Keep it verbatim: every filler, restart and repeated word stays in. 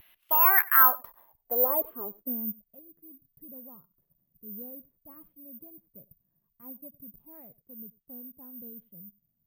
Far out, the lighthouse stands anchored to the rocks, the waves dashing against it, as if to tear it from its firm foundation.